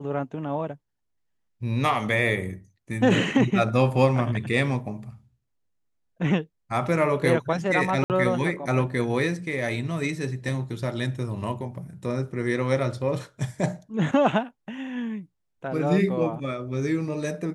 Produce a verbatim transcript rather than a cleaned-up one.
durante una hora. No, ve, de, de las dos formas me quemo, compa. Ah, pero a lo que voy Pero ¿cuál es será que, más a lo que dolorosa, voy, a lo compa? que voy es que ahí no dice si tengo que usar lentes o no, compa. Entonces prefiero ver al sol. Está Pues sí, loco. compa, pues sí, unos lentes